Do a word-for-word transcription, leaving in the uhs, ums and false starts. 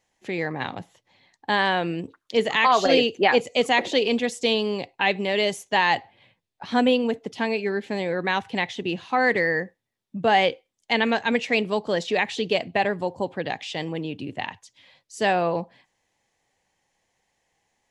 for your mouth um, is actually, yeah. it's, it's actually interesting. I've noticed that humming with the tongue at your roof of your mouth can actually be harder, but, and I'm a, I'm a trained vocalist. You actually get better vocal production when you do that. So